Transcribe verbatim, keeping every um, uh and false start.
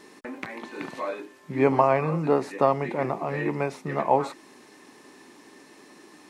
Wir meinen, dass damit eine angemessene Aus